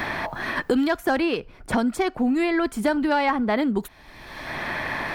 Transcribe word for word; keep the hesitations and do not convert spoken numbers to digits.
음력설이 전체 공휴일로 지정되어야 한다는 목